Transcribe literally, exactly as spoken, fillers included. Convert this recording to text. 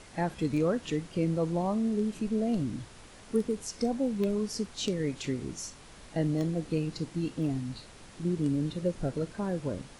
After the orchard came the long leafy lane, with its double rows of cherry trees, and then the gate at the end, leading into the public highway.